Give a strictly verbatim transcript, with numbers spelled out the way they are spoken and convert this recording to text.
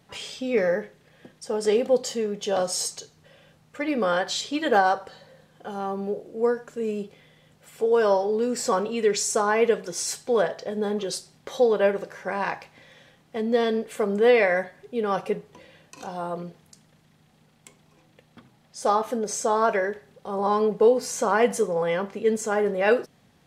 here, so I was able to just pretty much heat it up, um, work the foil loose on either side of the split, and then just pull it out of the crack. And then from there, you know, I could um, soften the solder along both sides of the lamp, the inside and the outside.